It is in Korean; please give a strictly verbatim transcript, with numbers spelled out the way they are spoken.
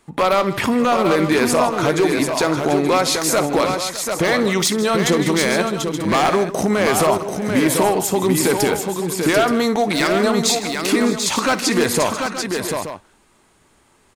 바람 평강랜드에서 가족 입장권과 식사권, 백육십 년 전통의 마루코메에서 미소 소금 세트, 대한민국 양념치킨 처갓집에서